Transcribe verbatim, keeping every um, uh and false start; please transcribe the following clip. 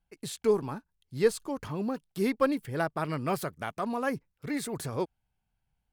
स्टोरमा यसको ठाउँमा केही पनि फेला पार्न नसक्दा त मलाई रिस उठ्छ हौ।